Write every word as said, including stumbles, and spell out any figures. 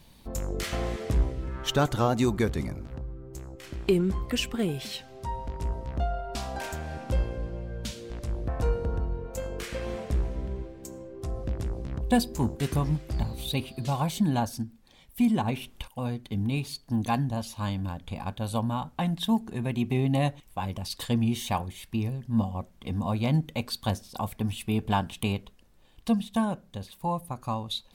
Stadtradio Göttingen. Im Gespräch. Das Publikum darf sich überraschen lassen. Vielleicht rollt im nächsten Gandersheimer Theatersommer ein Zug über die Bühne, weil das Krimi-Schauspiel Mord im Orient Express auf dem Spielplan steht. Zum Start des Vorverkaufs